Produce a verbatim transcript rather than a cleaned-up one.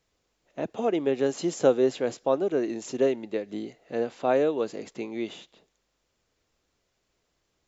Airport Emergency Service responded to the incident immediately and the fire was extinguished